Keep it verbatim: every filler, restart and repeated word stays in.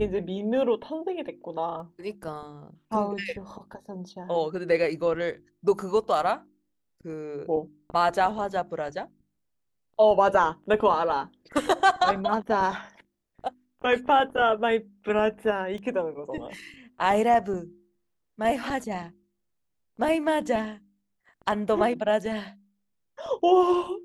이제 민으로 탄생이 됐구나. 그니까. 근데 하우즈 허카선지야. 어 근데 내가 이거를 너 그것도 알아? 그 뭐? 마자 화자 브라자? 어, 맞아. 나 그거 알아. 마이 맞아. 마이 파자, 마이 브라자. 이렇게 되는 거잖아. I love my 화자, my 마자, and my 브라자. 와.